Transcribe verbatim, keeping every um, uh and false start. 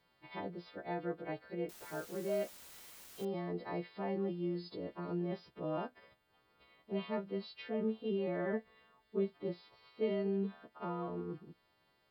I've had this forever, but I couldn't part with it, and I finally used it on this book. And I have this trim here with this thin um,